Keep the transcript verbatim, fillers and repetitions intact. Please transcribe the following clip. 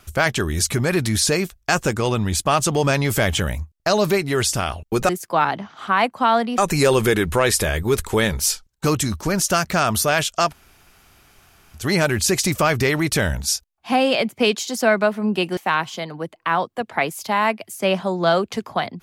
Factory is committed to safe, ethical, and responsible manufacturing. Elevate your style without Squad. High quality without the elevated price tag with Quince. Go to quince.com slash up three sixty-five day returns. Hey, it's Paige DeSorbo from Giggly Fashion. Without the price tag, say hello to Quince.